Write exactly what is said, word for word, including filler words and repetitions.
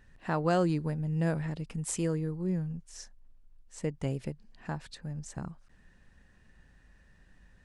"How well you women know how to conceal your wounds," said David, half to himself.